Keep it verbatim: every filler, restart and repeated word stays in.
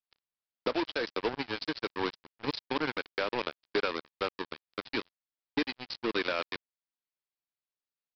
La bolsa estadounidense cerró este mes con el mercado a la espera de los datos de inflación y el inicio de la